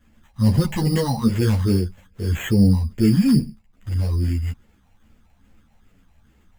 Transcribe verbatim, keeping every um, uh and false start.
En retournant vers euh, son pays, là où il